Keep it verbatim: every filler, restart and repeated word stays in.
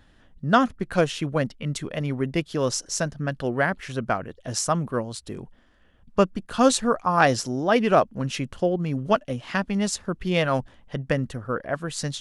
Not because she went into any ridiculous sentimental raptures about it, as some girls do, but because her eyes lighted up when she told me what a happiness her piano had been to her ever since